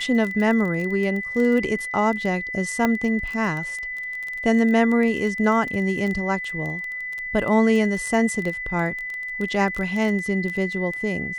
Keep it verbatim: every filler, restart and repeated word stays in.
of memory we include its object as something past, then the memory is not in the intellectual, but only in the sensitive part which apprehends individual things.